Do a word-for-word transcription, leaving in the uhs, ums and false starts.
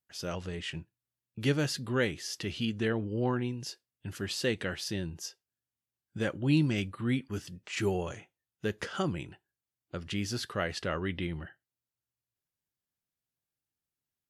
our salvation. Give us grace to heed their warnings and forsake our sins, that we may greet with joy the coming of Jesus Christ our Redeemer.